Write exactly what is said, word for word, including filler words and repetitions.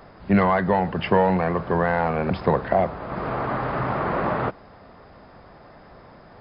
You know, I go on patrol and I look around and I'm still a cop.